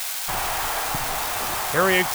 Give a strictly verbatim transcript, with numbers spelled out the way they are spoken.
Here he